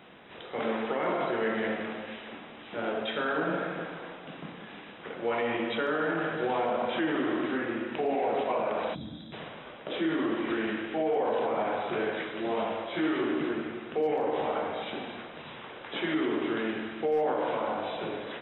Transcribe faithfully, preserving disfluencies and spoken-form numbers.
On the front, doing a uh, turn, one eighty turn, one, two, three, four, five, two, three, four, five, six, one, two, three, four, five, six, two, three, four, five, six.